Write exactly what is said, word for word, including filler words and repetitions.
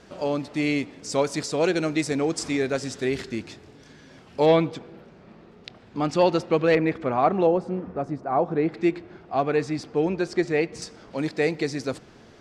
Und die sich sorgen um diese Nutztiere, das ist richtig. Und man soll das Problem nicht verharmlosen, das ist auch richtig, aber es ist Bundesgesetz und ich denke, es ist auf